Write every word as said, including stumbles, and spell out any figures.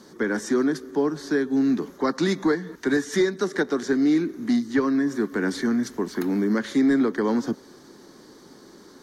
operaciones por segundo. Coatlicue, trescientos catorce mil billones de operaciones por segundo. Imaginen lo que vamos a